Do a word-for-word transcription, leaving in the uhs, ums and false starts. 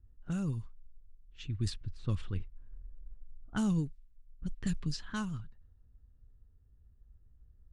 "Oh," she whispered softly. "Oh, but that was hard."